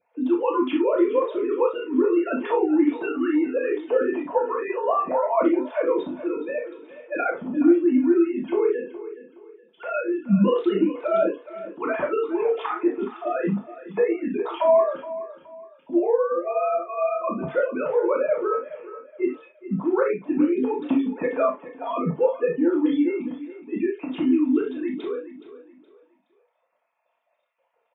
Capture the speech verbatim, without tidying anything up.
one or two audiobooks, but it wasn't really until recently that I started incorporating a lot more audio titles into the mix, and I've really, really enjoyed it. Uh, mostly because when I have those little pockets of time, say in the car or uh, on the treadmill or whatever, it's great to be able to pick up on a book that you're reading and just continue listening to it.